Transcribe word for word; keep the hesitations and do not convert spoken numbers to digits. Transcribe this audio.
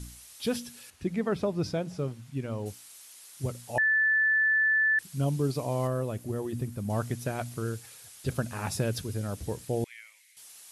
just to give ourselves a sense of, you know, what our numbers are, like where we think the market's at for different assets within our portfolio.